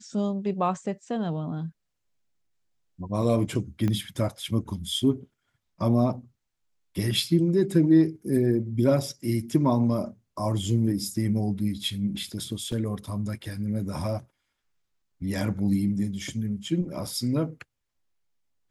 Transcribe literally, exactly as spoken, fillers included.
yapıyorsun? Bir bahsetsene bana. Vallahi bu çok geniş bir tartışma konusu. Ama gençliğimde tabii e, biraz eğitim alma arzum ve isteğim olduğu için işte sosyal ortamda kendime daha bir yer bulayım diye düşündüğüm için aslında